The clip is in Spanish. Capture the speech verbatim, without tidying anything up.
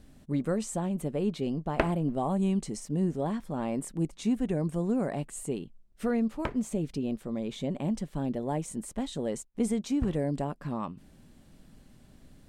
Reverse signs of aging by adding volume to smooth laugh lines with Juvederm Volure X C. For important safety information and to find a licensed specialist, visit Juvederm dot com.